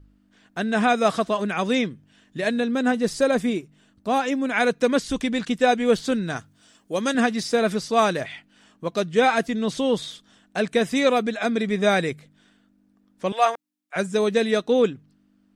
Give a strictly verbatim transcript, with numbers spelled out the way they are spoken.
أن هذا خطأ عظيم، لأن المنهج السلفي قائم على التمسك بالكتاب والسنة ومنهج السلف الصالح، وقد جاءت النصوص الكثيرة بالأمر بذلك. فالله عز وجل يقول: